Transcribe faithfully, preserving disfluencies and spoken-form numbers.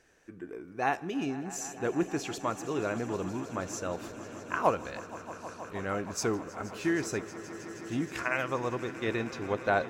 That means that with this responsibility that I'm able to move myself out of it, you know, and so I'm curious, like, can you kind of a little bit get into what that